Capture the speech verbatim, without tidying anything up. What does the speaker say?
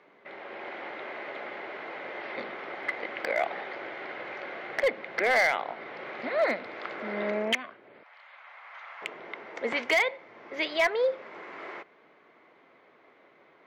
Good girl. Good girl. Mm. Is it good? Is it yummy?